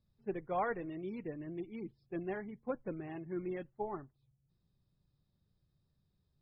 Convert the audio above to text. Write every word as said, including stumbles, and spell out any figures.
to the garden in Eden in the east, and there he put the man whom he had formed.